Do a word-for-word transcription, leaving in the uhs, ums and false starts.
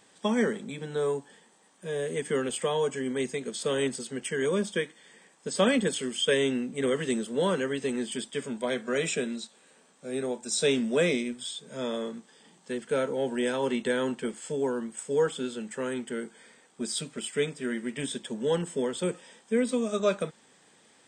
firing, even though uh, if you're an astrologer, you may think of science as materialistic. The scientists are saying, you know, everything is one, everything is just different vibrations, uh, you know, of the same waves. Um, they've got all reality down to four forces and trying to, with superstring theory, reduce it to one force. So there's a, like a